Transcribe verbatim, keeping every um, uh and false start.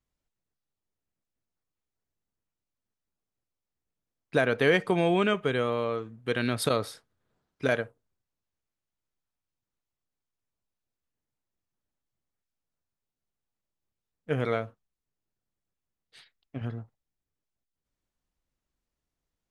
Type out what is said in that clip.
Claro, te ves como uno, pero, pero no sos. Claro. Es verdad, es verdad.